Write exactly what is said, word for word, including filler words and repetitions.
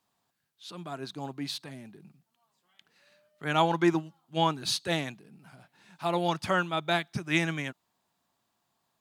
Somebody's going to be standing. Friend, I want to be the one that's standing. I don't want to turn my back to the enemy and